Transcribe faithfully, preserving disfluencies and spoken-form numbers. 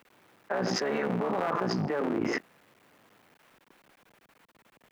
Ass-a yewweḍ ɣer tesdawit.